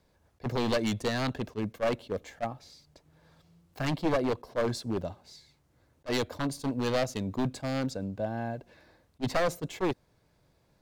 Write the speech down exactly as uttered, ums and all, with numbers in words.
people who let you down, people who break your trust. Thank you that you're close with us, that you're constant with us in good times and bad. You tell us the truth.